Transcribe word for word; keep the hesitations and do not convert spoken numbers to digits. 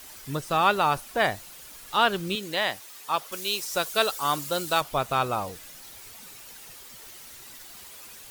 मसाल आस्तै, हर म्हीनै अपनी सकल आमदन दा पता लाओ।